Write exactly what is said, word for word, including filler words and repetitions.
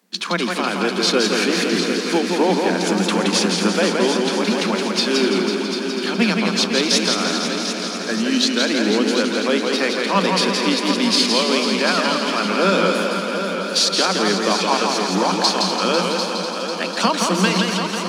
twenty-five, episode fifty, full broadcast on the twenty-sixth of April, twenty twenty-two. Coming up on Space Time, a new study warns that plate tectonics appears to be slowing down on planet Earth, discovery of the hottest rocks on Earth, and confirmation